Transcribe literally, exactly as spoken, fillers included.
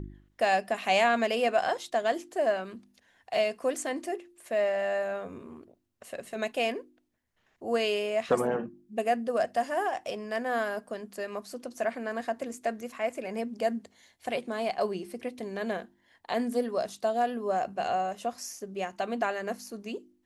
ك- كحياة عملية بقى اشتغلت كول سنتر في في في مكان، وحسيت تمام. بجد وقتها ان انا كنت مبسوطة بصراحة ان انا خدت الستاب دي في حياتي، لان هي بجد فرقت معايا قوي. فكرة ان انا انزل واشتغل وابقى شخص بيعتمد على نفسه دي